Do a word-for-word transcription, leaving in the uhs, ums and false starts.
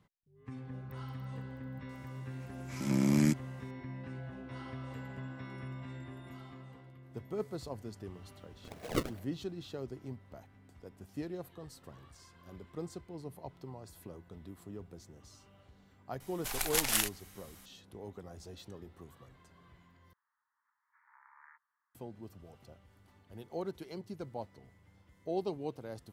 The purpose of this demonstration is to visually show the impact that the theory of constraints and the principles of optimized flow can do for your business. I call it the oiled wheels approach to organizational improvement. Filled with water, and in order to empty the bottle, all the water has to